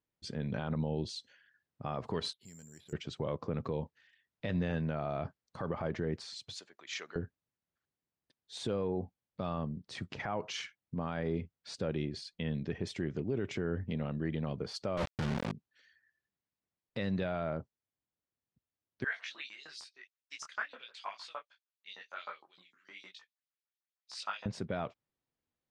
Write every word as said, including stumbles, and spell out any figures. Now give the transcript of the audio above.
in animals, uh, of course, human research as well, clinical, and then uh, carbohydrates, specifically sugar. So um, to couch my studies in the history of the literature, you know, I'm reading all this stuff, and, and uh, there actually is, it's kind of a toss-up in, uh, when you read science about